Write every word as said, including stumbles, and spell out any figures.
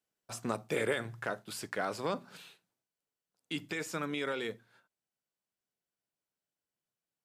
на терен, както се казва, и те са намирали